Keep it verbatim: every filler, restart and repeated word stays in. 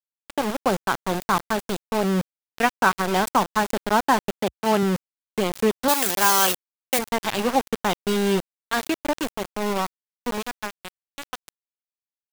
ผู้ป่วยสะสม สามพันสี่ คนรักษาหายแล้ว สองพันเจ็ดร้อยแปดสิบเจ็ด คนเสียชีวิตเพิ่มหนึ่งรายเป็นชายไทยอายุหกสิบแปดปีอาชีพธุรกิจส่วนตัวภูมิลำเนา